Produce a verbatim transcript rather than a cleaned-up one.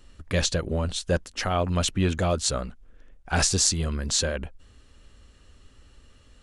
guessed at once that the child must be his godson, asked to see him, and said,